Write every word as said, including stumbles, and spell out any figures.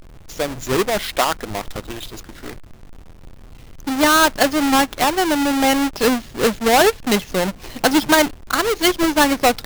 dann selber stark gemacht, hatte ich das Gefühl. Ja, also Mark Allen im Moment, es, es läuft nicht so. Also ich meine, an sich muss ich sagen, es läuft